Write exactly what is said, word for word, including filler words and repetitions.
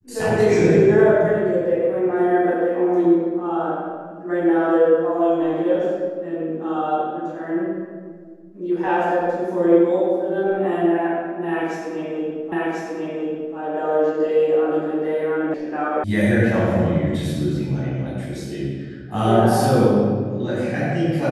They're, Sounds they good. they're a pretty good Bitcoin miner, but they only uh right now they're falling negative in uh return. You have to have two forty volt for them, and at max they make like max they make like five dollars a day on a good day on a good out. Yeah, here in California, you're just losing money on electricity. Um, Yeah. so l- I think